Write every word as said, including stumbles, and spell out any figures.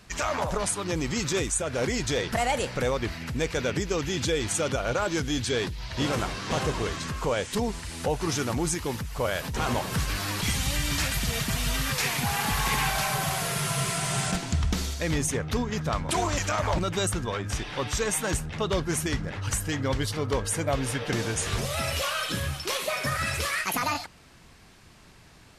Tamo. Proslavljeni V J, sada R-J. Prevedi. Prevodi. Nekada video D J, sada radio D J. Ivana Pataković, koja je tu, okružena muzikom koja je tamo. Emisija Tu i tamo. Tu i tamo. Na dvesta dvojici. Od šesnaest pa dokle stigne. A stigne obično do sedamnaest trideset. A sada?